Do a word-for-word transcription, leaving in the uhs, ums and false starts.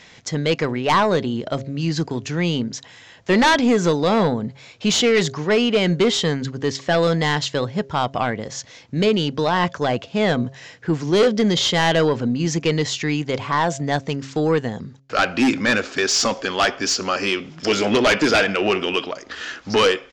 to make a reality of musical dreams. They're not his alone. He shares great ambitions with his fellow Nashville hip-hop artists, many black like him, who've lived in the shadow of a music industry that has nothing for them. I did manifest something like this in my head. It was going to look like this. I didn't know what it was going to look like. But